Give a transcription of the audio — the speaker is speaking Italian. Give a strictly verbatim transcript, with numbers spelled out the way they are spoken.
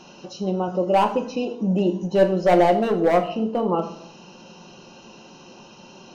cinematografici di Gerusalemme, Washington,